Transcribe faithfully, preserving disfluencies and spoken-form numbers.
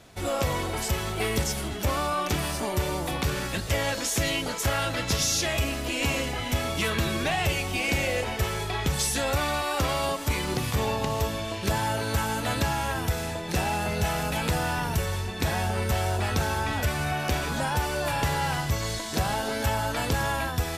It's wonderful, and every single time that you shake it, you make it so beautiful. La la la la, la la la la, la la la la, la la la la la la.